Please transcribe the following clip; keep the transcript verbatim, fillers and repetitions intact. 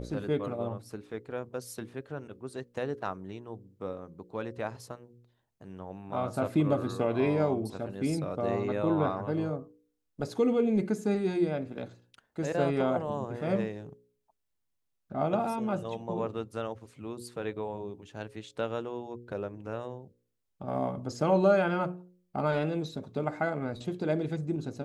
نفس التالت الفكرة برضه اه. نفس الفكرة، بس الفكرة ان الجزء التالت عاملينه ب... بكواليتي احسن. ان اه هم صارفين بقى في سافروا ال- السعودية اه مسافرين وصارفين، السعودية فكله حكى لي وعملوا. آه. بس كله بيقول لي ان القصة هي هي يعني في الاخر. هي قصة هي يعتبر واحد، اه انت هي فاهم. هي اه لا، نفس ما ان هم برضه اتزنقوا في فلوس فرجعوا مش عارف يشتغلوا والكلام ده. اه بس انا والله يعني انا انا يعني لسه كنت اقول لك حاجه، انا شفت الايام اللي فاتت دي مسلسلات